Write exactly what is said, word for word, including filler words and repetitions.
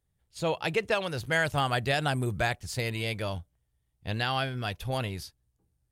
So I get done with this marathon. My dad and I moved back to San Diego, and now I'm in my twenties.